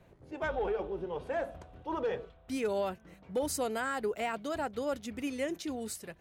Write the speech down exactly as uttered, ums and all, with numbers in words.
Se vai morrer alguns inocentes, tudo bem. Pior, Bolsonaro é adorador de brilhante Ustra,